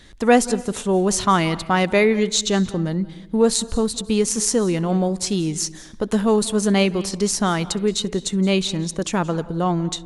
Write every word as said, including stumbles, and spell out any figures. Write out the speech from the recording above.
The rest of the floor was hired by a very rich gentleman who was supposed to be a Sicilian or Maltese, but the host was unable to decide to which of the two nations the traveler belonged.